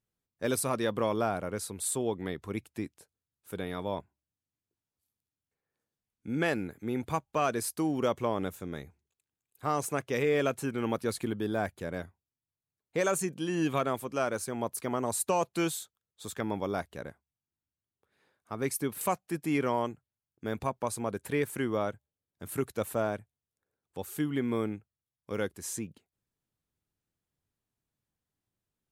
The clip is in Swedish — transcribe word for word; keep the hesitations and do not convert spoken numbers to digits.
Eller så hade jag bra lärare som såg mig på riktigt, för den jag var. Men min pappa hade stora planer för mig. Han snackade hela tiden om att jag skulle bli läkare. Hela sitt liv hade han fått lära sig om att ska man ha status så ska man vara läkare. Han växte upp fattigt i Iran med en pappa som hade tre fruar, en fruktaffär, var ful i mun och rökte cigg.